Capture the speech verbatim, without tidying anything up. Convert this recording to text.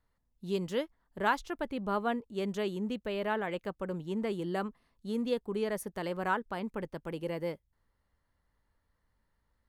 இன்று ராஷ்டிரபதி பவன் என்ற இந்திப் பெயரால் அழைக்கப்படும் இந்த இல்லம் இந்தியக் குடியரசுத் தலைவரால் பயன்படுத்தப்படுகிறது.